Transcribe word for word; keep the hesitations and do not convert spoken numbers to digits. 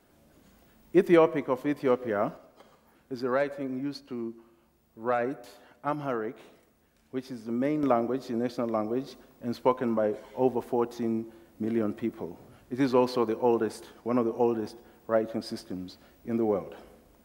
Ethiopic of Ethiopia is a writing used to write Amharic, which is the main language, the national language, and spoken by over fourteen million people. It is also the oldest, one of the oldest writing systems in the world.